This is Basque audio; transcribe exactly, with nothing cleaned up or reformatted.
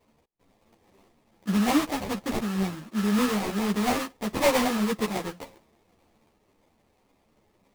Dinamika sortu zinen, bi mila hamairuan, otsailean mugitu gabe.